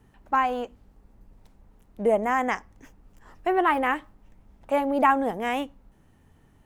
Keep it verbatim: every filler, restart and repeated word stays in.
ไปเดือนหน้าน่ะไม่เป็นไรนะแกยังมีดาวเหนือไง